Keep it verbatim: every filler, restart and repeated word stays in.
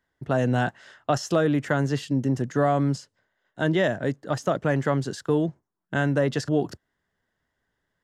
playing that. I slowly transitioned into drums. And yeah, I, I started playing drums at school and they just walked